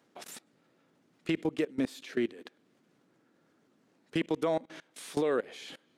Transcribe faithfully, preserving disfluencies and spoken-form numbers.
People get mistreated. People don't flourish.